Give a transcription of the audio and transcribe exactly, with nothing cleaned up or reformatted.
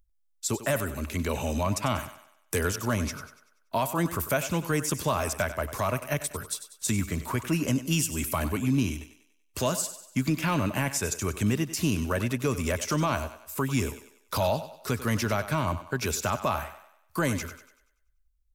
so everyone can go home on time. There's Grainger, offering professional-grade supplies backed by product experts so you can quickly and easily find what you need. Plus, you can count on access to a committed team ready to go the extra mile for you. Call, click Grainger dot com, or just stop by. Grainger,